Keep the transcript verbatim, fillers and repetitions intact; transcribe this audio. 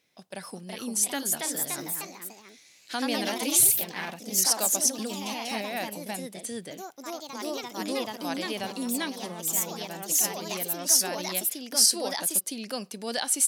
operationer är inställda, säger han. Han menar att risken är att det nu skapas långa köer och väntetider. Och då var det redan innan coronaviruset i delar av Sverige och svårt att få tillgång till både assistans